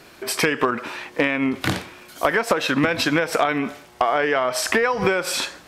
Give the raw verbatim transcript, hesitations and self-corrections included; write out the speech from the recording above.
It's tapered, and I guess I should mention this. I'm I uh, scaled this